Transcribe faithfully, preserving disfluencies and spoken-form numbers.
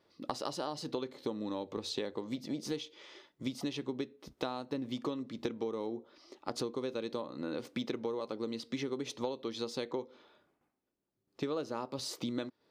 Asi, asi, asi tolik k tomu, no, prostě jako víc, víc než, víc než jakoby ta, ten výkon Peterborough a celkově tady to v Peterborough a takhle mě spíš jakoby štvalo to, že zase jako ty vole zápas s týmem,